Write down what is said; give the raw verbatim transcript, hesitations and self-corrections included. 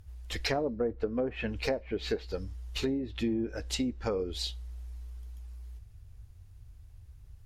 To calibrate the motion capture system, please do a T-pose.